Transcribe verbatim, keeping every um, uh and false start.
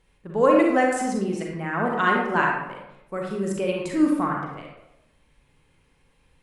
The boy neglects his music now, and I'm glad of it, for he was getting too fond of it.